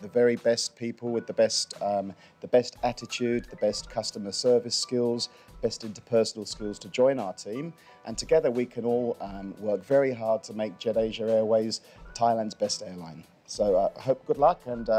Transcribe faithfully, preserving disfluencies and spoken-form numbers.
the very best people with the best, um, the best attitude, the best customer service skills, best interpersonal skills to join our team. And together we can all um, work very hard to make JetAsia Airways Thailand's best airline. So uh, I hope good luck and uh,